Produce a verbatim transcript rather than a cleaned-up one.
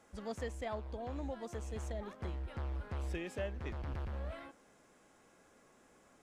Você ser autônomo ou você ser C L T? Ser C L T.